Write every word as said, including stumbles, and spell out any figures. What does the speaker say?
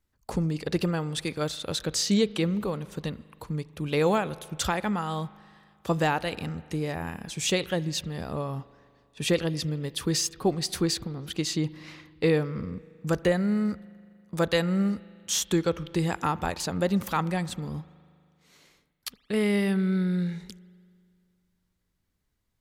komik, og det kan man jo måske godt, også godt sige er gennemgående for den komik, du laver, eller du trækker meget fra hverdagen. Det er socialrealisme og socialrealisme med twist, komisk twist, kunne man måske sige. Øhm, hvordan, hvordan stykker du det her arbejde sammen? Hvad er din fremgangsmåde? Øhm,